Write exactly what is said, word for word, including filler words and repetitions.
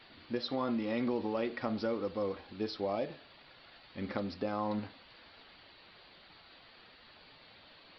This one, the angle of the light comes out about this wide and comes down